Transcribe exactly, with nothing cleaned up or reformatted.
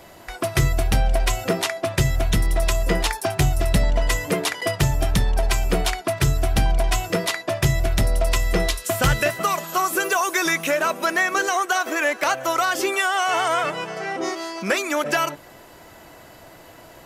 रब ने मिलाउंदा फिरे कातों राशियां नहीं चढ़